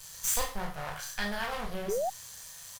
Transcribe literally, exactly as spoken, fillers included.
Sigma box are not in use.